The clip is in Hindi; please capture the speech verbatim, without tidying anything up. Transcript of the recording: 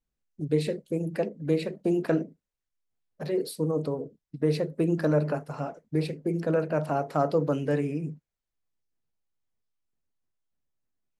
बेशक पिंक कल बेशक पिंक कल अरे सुनो तो, बेशक पिंक कलर का था, बेशक पिंक कलर का था था तो बंदर ही।